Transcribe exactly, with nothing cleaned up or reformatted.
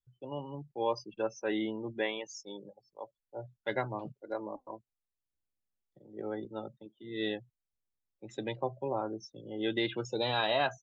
que eu não, não posso já sair indo bem assim, né? Senão fica- pega mal, pega mal, entendeu? Aí não, tem que, tem que ser bem calculado, assim. Aí eu deixo você ganhar essa,